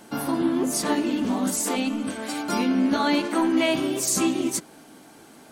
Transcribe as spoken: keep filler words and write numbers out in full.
風吹我醒，原來共你是